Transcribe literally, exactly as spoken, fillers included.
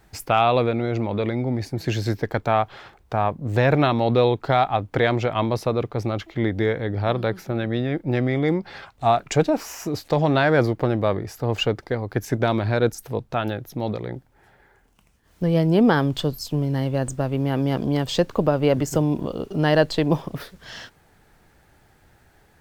stále venuješ modelingu? Myslím si, že si taká tá, tá verná modelka a priam, že ambasádorka značky Lydia Egghardt, ak sa nemýlim. A čo ťa z toho najviac úplne baví, z toho všetkého, keď si dáme herectvo, tanec, modeling? No ja nemám, čo mi najviac baví. Mňa, mňa, mňa všetko baví, aby som najradšej mo-